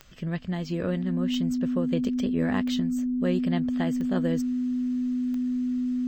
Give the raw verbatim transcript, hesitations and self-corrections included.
You can recognize your own emotions before they dictate your actions, where you can empathize with others.